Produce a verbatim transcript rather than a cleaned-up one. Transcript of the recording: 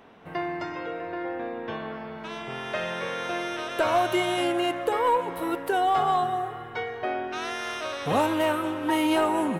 到底你懂不懂？我俩没有